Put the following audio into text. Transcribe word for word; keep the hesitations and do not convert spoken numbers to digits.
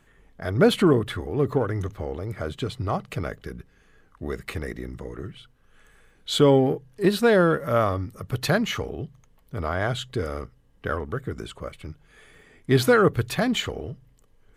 And Mister O'Toole, according to polling, has just not connected with Canadian voters. So is there um, a potential, and I asked uh, Darrell Bricker this question, is there a potential